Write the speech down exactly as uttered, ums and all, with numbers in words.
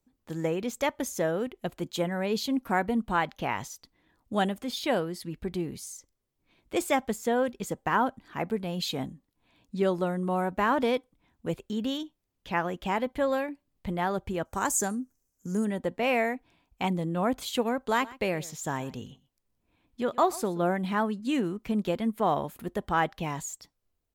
the latest episode of the Generation Carbon podcast, one of the shows we produce. This episode is about hibernation. You'll learn more about it with Edie, Callie Caterpillar, Penelope Opossum, Luna the Bear, and the North Shore Black, Black Bear, Bear Society. Society. You'll, You'll also learn how you can get involved with the podcast.